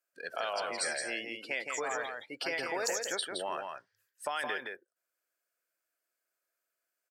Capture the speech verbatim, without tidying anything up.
If that's oh, okay. he, he can't he quit it. He can't, can't quit it. Just, just one. one. Find, Find it. it.